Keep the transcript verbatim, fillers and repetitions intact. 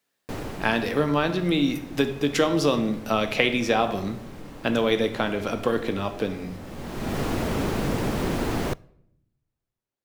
And it reminded me, the, the drums on uh, Katie's album and the way they kind of are broken up and